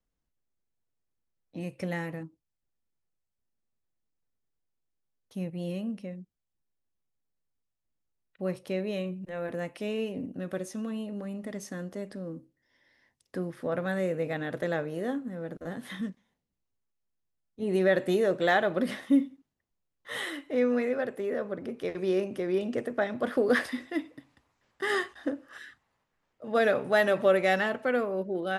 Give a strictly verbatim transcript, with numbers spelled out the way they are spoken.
Eh, claro, qué bien, qué, pues qué bien. La verdad que me parece muy, muy interesante tu, tu forma de, de ganarte la vida, de verdad. Y divertido, claro, porque es muy divertido, porque qué bien, qué bien que te paguen por jugar. Bueno, bueno, por ganar, pero jugar.